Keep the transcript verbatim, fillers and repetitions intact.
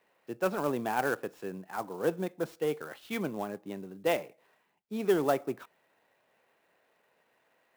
It doesn't really matter if it's an algorithmic mistake or a human one at the end of the day. Either likely